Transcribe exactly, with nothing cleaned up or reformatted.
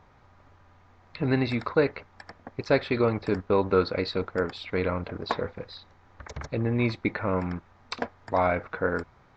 And then as you click, it's actually going to build those I S O curves straight onto the surface. And then these become live curves.